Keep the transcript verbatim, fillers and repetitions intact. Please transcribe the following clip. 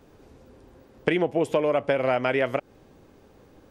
Primo posto allora per Maria Vrana.